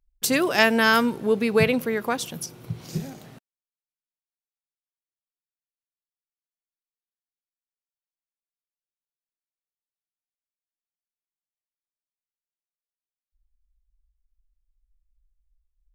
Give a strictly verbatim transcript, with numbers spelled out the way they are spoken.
Two, and um, we'll be waiting for your questions. Yeah.